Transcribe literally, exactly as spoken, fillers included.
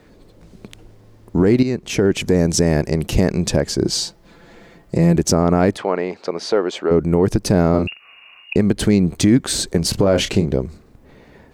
Radiant Church Van Zandt in Canton, Texas. And it's on I twenty. It's on the service road north of town, in between Dukes and Splash Kingdom.